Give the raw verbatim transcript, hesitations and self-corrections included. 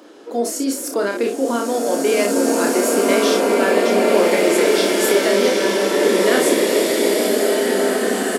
consiste, ce qu'on appelle couramment en D M O, un Destination Management Organization, c'est-à-dire une